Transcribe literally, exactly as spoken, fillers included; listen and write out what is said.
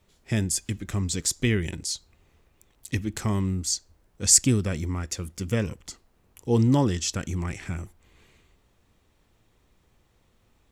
Hence, it becomes experience. It becomes a skill that you might have developed or knowledge that you might have.